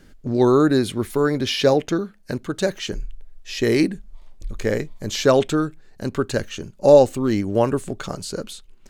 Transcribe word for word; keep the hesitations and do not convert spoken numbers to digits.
word is referring to shelter and protection. Shade, okay, and shelter and protection. All three wonderful concepts.